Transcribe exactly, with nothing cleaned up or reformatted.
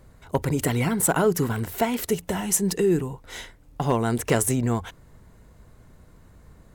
op een Italiaanse auto van vijftigduizend euro. Holland Casino.